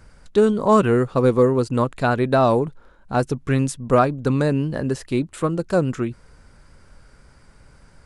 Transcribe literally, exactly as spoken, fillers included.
Stern order, however, was not carried out, as the prince bribed the men and escaped from the country.